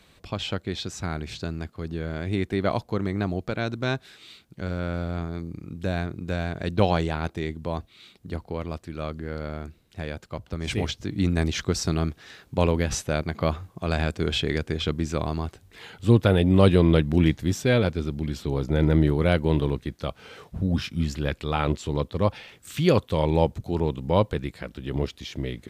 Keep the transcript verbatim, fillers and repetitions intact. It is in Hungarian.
Passak, és ez hál' Istennek, hogy hét éve, akkor még nem operettbe, de, de egy daljátékba gyakorlatilag helyet kaptam, és Szép. Most innen is köszönöm Balog Eszternek a, a lehetőséget és a bizalmat. Zoltán egy nagyon nagy bulit viszel, hát ez a buli szó az nem, nem jó rá, gondolok itt a húsüzlet láncolatra. Fiatalabb korodban, pedig hát ugye most is még